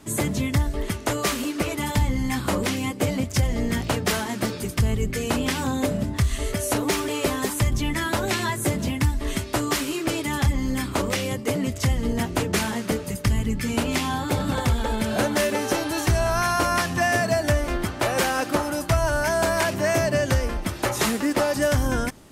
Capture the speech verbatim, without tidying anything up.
सजना तू ही मेरा अल्लाह होया दिल चलना इबादत कर दे सोने सजना सजना तू ही मेरा अल्लाह होया दिल चलना इबादत कर दे मेरी जिंदगी तेरे लिए तेरा कुर्बान तेरे लिए छड़दा जहां